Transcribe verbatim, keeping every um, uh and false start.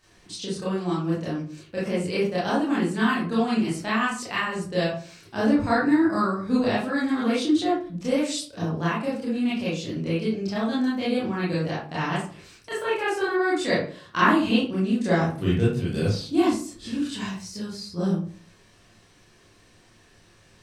It's just going along with them. Because if the other one is not going as fast as the other partner or whoever in the relationship, there's a lack of communication. They didn't tell them that they didn't want to go that fast. It's like us on a road trip. I hate when you drive. We've been through this. Yes, you drive so slow.